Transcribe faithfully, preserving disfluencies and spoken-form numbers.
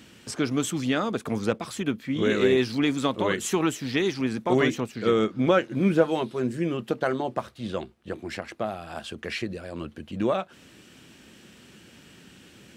Parce que je me souviens, parce qu'on ne vous a pas reçu depuis, oui, et oui. je voulais vous entendre oui. sur le sujet, et je ne vous les ai pas oui. entendus sur le sujet. Euh, moi, nous avons un point de vue non, totalement partisan. C'est-à-dire qu'on ne cherche pas à se cacher derrière notre petit doigt.